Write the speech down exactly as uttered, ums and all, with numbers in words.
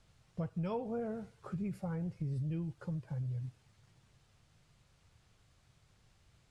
But nowhere could he find his new companion.